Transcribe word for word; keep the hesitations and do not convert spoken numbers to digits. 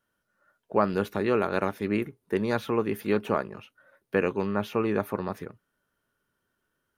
Cuando estalló la Guerra Civil tenía solo dieciocho años, pero con una sólida formación.